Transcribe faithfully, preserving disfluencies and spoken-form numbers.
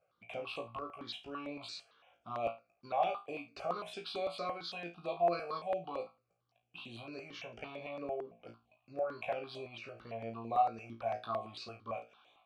He comes from Berkeley Springs. Uh, not a ton of success, obviously, at the double A level, but he's in the Eastern Panhandle. Morgan County's in the Eastern Panhandle, not in the E PAC, obviously, but